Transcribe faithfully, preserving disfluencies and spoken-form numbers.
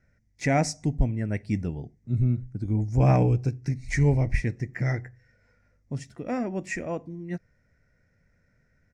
час тупо мне накидывал. Угу. Я такой, вау, это ты чё вообще, ты как? Он такой, а, вот, вот, мне...